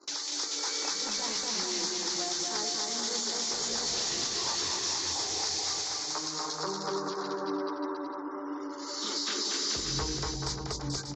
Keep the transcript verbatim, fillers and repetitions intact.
website.